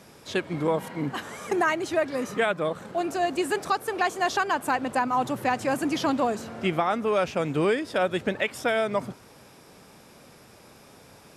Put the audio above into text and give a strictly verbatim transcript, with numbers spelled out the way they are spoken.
chippen durften. Nein, nicht wirklich? Ja, doch. Und äh, die sind trotzdem gleich in der Standardzeit mit deinem Auto fertig, oder sind die schon durch? Die waren sogar schon durch. Also ich bin extra noch